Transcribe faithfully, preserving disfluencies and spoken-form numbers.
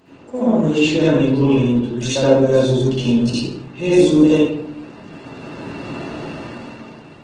Com a noite filamento lento do estado gasoso quente, resultem